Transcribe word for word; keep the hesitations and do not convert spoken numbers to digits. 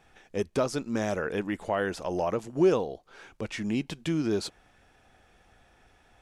It doesn't matter. It requires a lot of will, but you need to do this